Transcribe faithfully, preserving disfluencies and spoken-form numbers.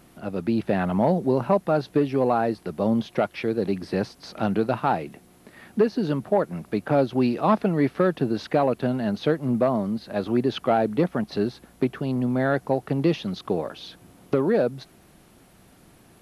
of a beef animal will help us visualize the bone structure that exists under the hide. This is important because we often refer to the skeleton and certain bones as we describe differences between numerical condition scores. The ribs